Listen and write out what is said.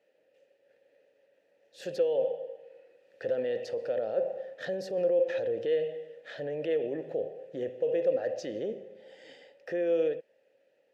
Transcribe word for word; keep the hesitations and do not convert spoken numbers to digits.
수저, 그 다음에 젓가락 한 손으로 바르게 하는 게 옳고 예법에도 맞지. 그